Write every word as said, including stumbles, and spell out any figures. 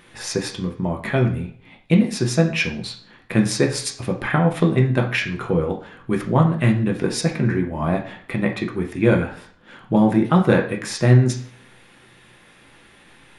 the system of Marconi, in its essentials, consists of a powerful induction coil with one end of the secondary wire connected with the Earth, while the other extends